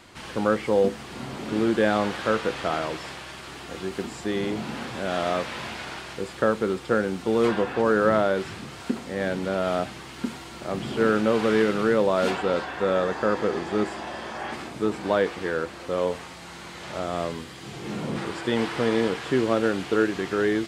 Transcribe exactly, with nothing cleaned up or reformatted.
commercial glue down carpet tiles. As you can see, uh, this carpet is turning blue before your eyes, and uh, I'm sure nobody even realized that uh, the carpet was this this light here. So um, the steam cleaning was two hundred thirty degrees.